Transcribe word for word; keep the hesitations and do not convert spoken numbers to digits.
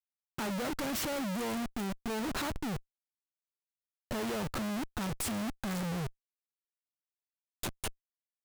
Àjọkẹ́ fẹ́ jẹ èpo ápù ẹyọ kan àti ààbọ̀.